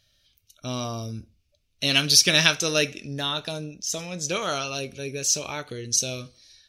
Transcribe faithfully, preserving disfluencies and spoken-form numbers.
Um, and I'm just going to have to like knock on someone's door. Like, like that's so awkward. And so